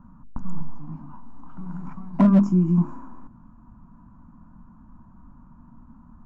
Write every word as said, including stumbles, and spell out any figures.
эм ти ви.